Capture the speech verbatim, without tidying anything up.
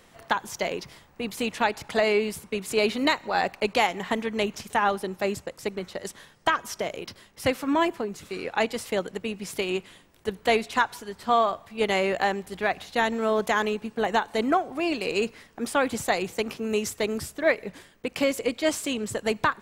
that stage. B B C tried to close the B B C Asian network. Again, one hundred eighty thousand Facebook signatures. That stayed. So from my point of view, I just feel that the B B C, the, those chaps at the top, you know, um, the Director General, Danny, people like that, they're not really, I'm sorry to say, thinking these things through, because it just seems that they back